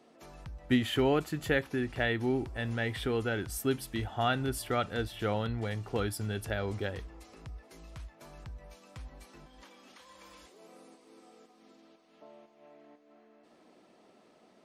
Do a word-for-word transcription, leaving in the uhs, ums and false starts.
Be sure to check the cable and make sure that it slips behind the strut as shown when closing the tailgate.